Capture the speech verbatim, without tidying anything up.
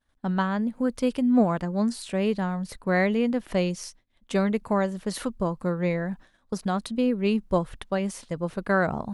a man who had taken more than one straight arm squarely in the face during the course of his football career was not to be rebuffed by a slip of a girl.